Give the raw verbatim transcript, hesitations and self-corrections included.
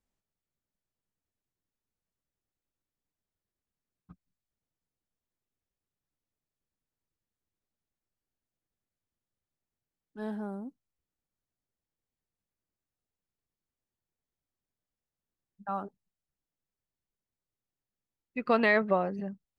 Aham. Ó, ficou nervosa.